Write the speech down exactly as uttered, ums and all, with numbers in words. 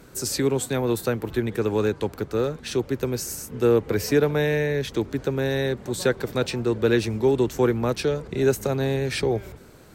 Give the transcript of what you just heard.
Със сигурност няма да оставим противника да владее топката. Ще опитаме да пресираме, ще опитаме по всякакъв начин да отбележим гол, да отворим мача и да стане шоу.